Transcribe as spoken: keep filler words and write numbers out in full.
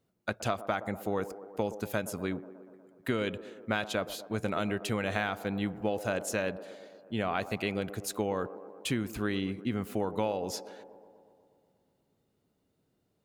a tough back and forth, both defensively good matchups with an under two and a half. And you both had said, you know, I think England could score two, three, even four goals.